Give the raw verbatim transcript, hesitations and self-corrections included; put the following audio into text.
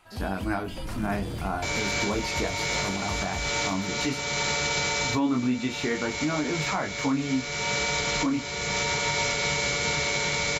Uh, when I was when I uh, it was Dwight's guest a while back, um, just vulnerably just shared, like, you know, it was hard. twenty, twenty